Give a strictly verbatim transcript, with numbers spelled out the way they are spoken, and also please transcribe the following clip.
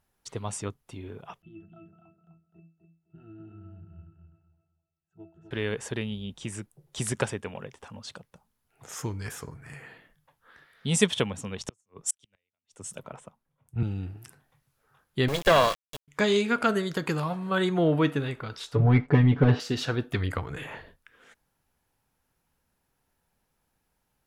してますよっていうアピールなんだなと思って、うーん、すごくそれそれに気づ気づかせてもらえて楽しかった。そうねそうね。インセプションもその一つ好きな一つだからさ。うん。いや見た一回映画館で見たけどあんまりもう覚えてないからちょっともう一回見返して喋ってもいいかもね。